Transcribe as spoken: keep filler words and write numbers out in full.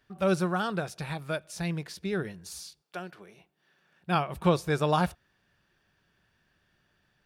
those around us to have that same experience, don't we? Now, of course, there's a life